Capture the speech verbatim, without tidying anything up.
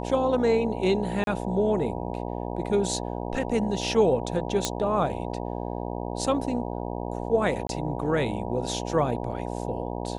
Charlemagne in half-mourning, because Pepin the Short had just died. Something quiet in grey with a stripe, I thought.